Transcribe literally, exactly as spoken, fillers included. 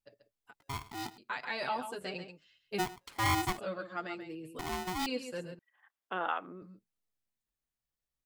I, I also think it's overcoming these beliefs and um